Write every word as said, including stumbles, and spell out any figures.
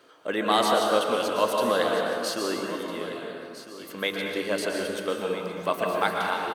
Og det er meget svært spørgsmål, altså ofte når jeg sidder i, i, i formatet som det her, så er det jo sådan et spørgsmål, hvad for en magt